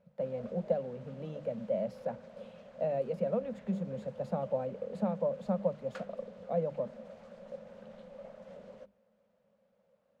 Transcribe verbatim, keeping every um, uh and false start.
uteluihin liikenteessä. Ja siellä on yksi kysymys, että saako, saako sakot, jos ajokortti